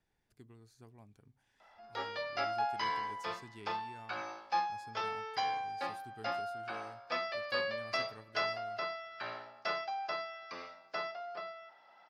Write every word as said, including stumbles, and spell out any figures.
Taky byl zase za volantem. Bohužel tyhle věci se dějí a já jsem rád s odstupem času, že to měla se pravda.